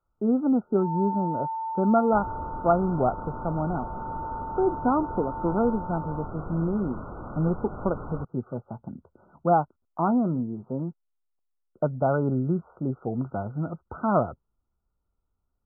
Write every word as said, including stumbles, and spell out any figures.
even if you're using a similar framework to someone else. For example, a great example of this is me. I'm going to talk productivity for a second, where I am using a very loosely formed version of Para.